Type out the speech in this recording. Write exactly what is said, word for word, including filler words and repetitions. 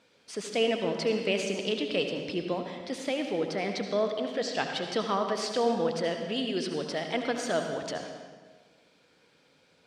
Sustainable to invest in educating people to save water and to build infrastructure to harvest stormwater, reuse water, and conserve water.